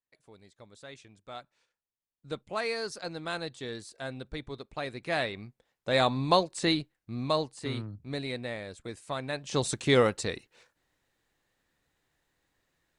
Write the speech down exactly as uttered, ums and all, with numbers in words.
for in these conversations, but the players and the managers and the people that play the game, they are multi, multi mm. millionaires with financial security.